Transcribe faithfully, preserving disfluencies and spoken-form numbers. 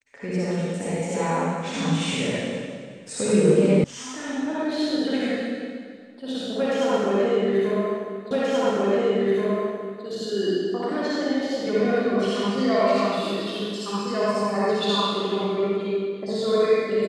可以叫是在家上学，所以有点但他们是就是就是不会跳的国内，比如说不会跳的国内，比如说就是哦，他们这边就是有没有什么强制要上学，就是强制要从孩子去上学这种规定，还是说就也